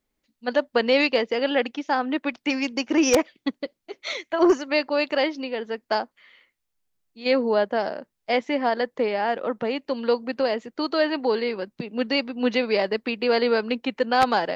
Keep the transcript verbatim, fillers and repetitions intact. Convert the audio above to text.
मतलब बने भी कैसे, अगर लड़की सामने पिटती हुई दिख रही है तो उसमें कोई क्रश नहीं कर सकता। ये हुआ था। ऐसे हालत थे यार। और भाई तुम लोग भी तो ऐसे, तू तो ऐसे बोले ही मत। पी- मुझे भी मुझे भी याद है पीटी वाली मैम ने कितना मारा